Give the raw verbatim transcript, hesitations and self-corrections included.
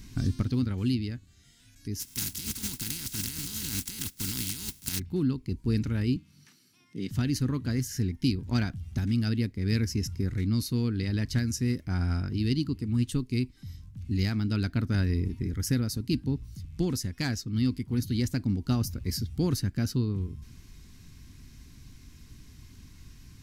el partido contra Bolivia. Entonces, ¿quién convocaría? Saldrían dos delanteros. Pues no, yo calculo que puede entrar ahí eh, Faris o Roca de ese selectivo. Ahora, también habría que ver si es que Reynoso le da la chance a Iberico, que hemos dicho que le ha mandado la carta de, de reserva a su equipo, por si acaso. No digo que con esto ya está convocado, eso es por si acaso.